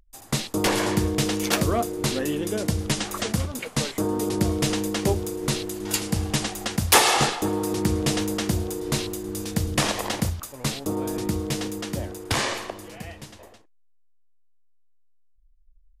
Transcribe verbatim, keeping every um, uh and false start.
Power up, ready to go.